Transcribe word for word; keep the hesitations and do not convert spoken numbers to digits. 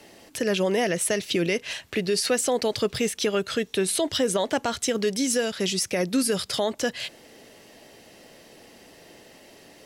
C'est la journée à la salle Fiolet. Plus de soixante entreprises qui recrutent sont présentes à partir de dix heures et jusqu'à douze heures trente.